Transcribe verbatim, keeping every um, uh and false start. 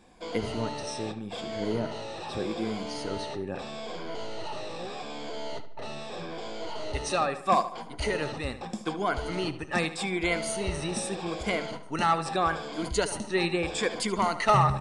If you want to save me, you should hurry up. That's what you're doing is so screwed up. It's all your fault. You could have been the one for me, but now you're too damn sleazy, sleeping with him. When I was gone, it was just a three-day trip to Hong Kong.